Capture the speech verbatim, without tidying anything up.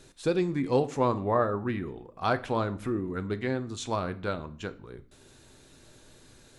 Setting the Ultron wire reel, I climbed through and began to slide down gently.